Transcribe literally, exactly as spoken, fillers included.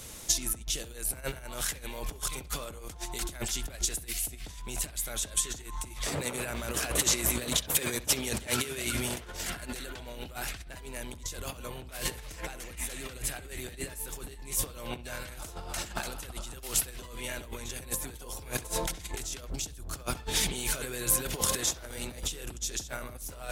چیزی که بزنن آخه ما پختیم کارو. یکم چیک بچه سکسی میترسم شبش جدی نمیرم من رو خط جیزی ولی کفه بنتلی میاد گنگ بیبین اندله با ما اونور نبینم میگی چرا حالمون بده قلقاتی زدی بالاتر بری ولی دست خودت نیست بالا موندنه الان ترکیده قرص داویان با اینجا هنسی به تخمت یه جیاب میشه تو کار میگی کار برزیل پختش همه اینه که رو چشم